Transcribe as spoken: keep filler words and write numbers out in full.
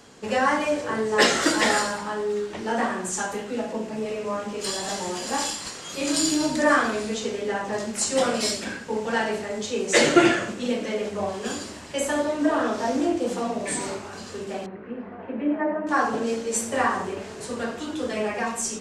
legale alla, alla, alla danza, per cui l'accompagneremo anche con la camorra. E l'ultimo brano invece della tradizione popolare francese, Il est belle et bonne, è stato un brano talmente famoso a quei tempi che veniva cantato nelle strade, soprattutto dai ragazzi